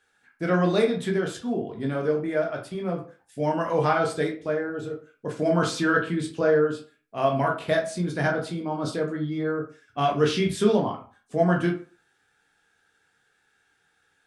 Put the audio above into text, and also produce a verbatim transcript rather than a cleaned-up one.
that are related to their school. You know, there'll be a, a team of former Ohio State players or, or former Syracuse players. Uh, Marquette seems to have a team almost every year. Uh, Rashid Suleiman, former Duke.